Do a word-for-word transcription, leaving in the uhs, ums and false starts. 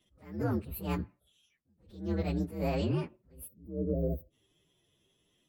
aunque sea un pequeño granito de arena, pues debe